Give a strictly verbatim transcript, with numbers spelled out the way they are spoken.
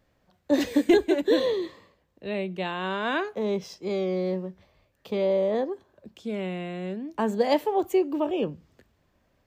רגע. כן. כן. אז באיפה מוצאים גברים?